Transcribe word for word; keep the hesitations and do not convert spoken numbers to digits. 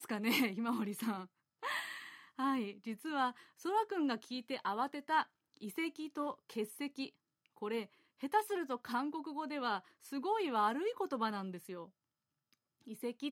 すかね、今森さん。はい、実はそらくんが聞いて慌てた遺跡と欠席、これ下手すると韓国語ではすごい悪い言葉なんですよ。遺跡っ